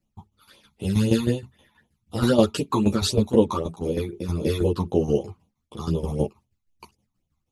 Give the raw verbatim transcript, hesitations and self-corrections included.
へえ。あ、じゃあ結構昔の頃からこう、えあの、英語とこう、あの